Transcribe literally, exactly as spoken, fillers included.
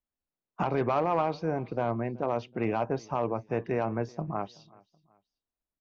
Arribà a la base d'entrenament de les brigades a Albacete al mes de març.